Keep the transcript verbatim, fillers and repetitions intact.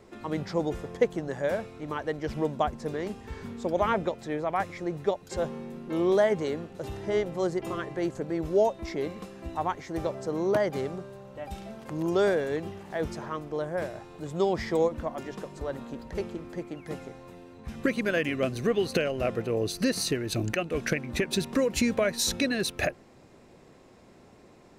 I'm in trouble for picking the hare. He might then just run back to me. So what I've got to do is I've actually got to lead him, as painful as it might be for me watching, I've actually got to lead him learn how to handle a hare. There's no shortcut, I've just got to let him keep picking, picking, picking. Ricky Mullaney runs Ribblesdale Labradors. This series on gun dog training tips is brought to you by Skinner's Pet